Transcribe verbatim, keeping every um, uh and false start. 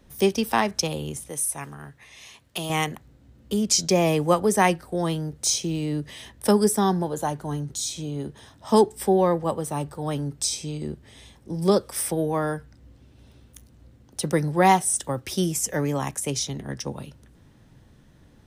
fifty-five days this summer, and each day, what was I going to focus on? What was I going to hope for? What was I going to look for to bring rest or peace or relaxation or joy?